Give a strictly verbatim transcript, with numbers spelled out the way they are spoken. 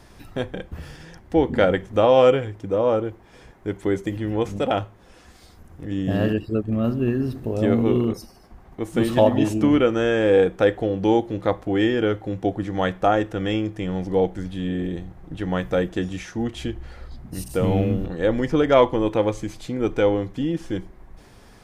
Pô, cara, que da hora, que da hora. Depois tem que me mostrar. É, E já fiz algumas vezes, pô, é que um o, dos, o dos Sanji ele hobbies. mistura, né, taekwondo com capoeira, com um pouco de Muay Thai também, tem uns golpes de, de Muay Thai que é de chute. Então, Sim. é muito legal quando eu tava assistindo até o One Piece.